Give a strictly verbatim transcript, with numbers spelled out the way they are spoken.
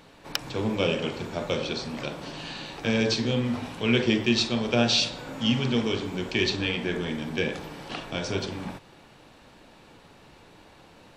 저금과 이걸 바꿔주셨습니다. 에, 지금 원래 계획된 시간보다 한 십이 분 정도 좀 늦게 진행이 되고 있는데, 그래서 좀